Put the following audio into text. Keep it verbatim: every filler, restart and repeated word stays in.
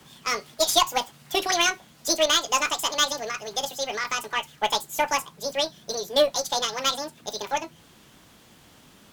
Um, it ships with two twenty round G three mags. It does not take seventy magazines. We, mod we did this receiver and modified some parts where it takes surplus G three. You can use new H K ninety-one magazines if you can afford them.